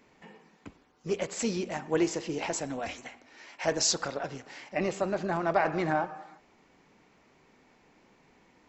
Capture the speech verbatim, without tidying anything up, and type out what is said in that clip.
مئة سيئة وليس فيه حسنة واحدة. هذا السكر الأبيض، يعني صنفنا هنا بعد منها